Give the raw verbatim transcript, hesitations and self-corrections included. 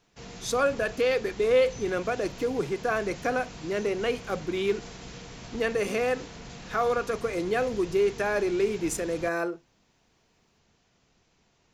soldateɓe ɓe ina mbaɗa kewu hitande kala ñande nayi avril ñande hen hawrata ko e ñalngu jeytare leydi Sénégal.